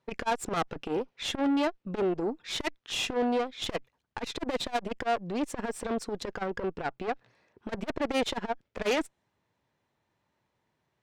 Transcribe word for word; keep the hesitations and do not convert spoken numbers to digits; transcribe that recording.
विकासमापके शून्य बिन्दु षट् शून्य षट् अष्टदशाधिक द्विसहस्रं सूचकाङ्कं प्राप्य मध्यप्रदेशः त्रयस्